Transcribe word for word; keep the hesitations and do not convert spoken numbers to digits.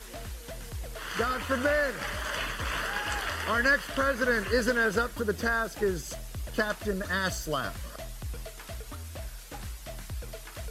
God forbid our next president isn't as up to the task as Captain Ass Slap.